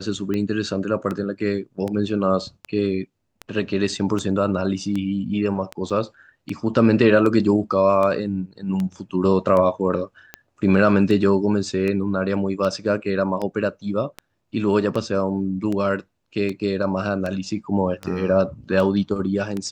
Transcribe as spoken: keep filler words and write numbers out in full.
parece súper interesante la parte en la que vos mencionabas que requiere cien por ciento de análisis y, y demás cosas. Y justamente era lo que yo buscaba en, en un futuro trabajo, ¿verdad? Primeramente yo comencé en un área muy básica que era más operativa y luego ya pasé a un lugar que, que era más de análisis como este, Ah, era de auditorías en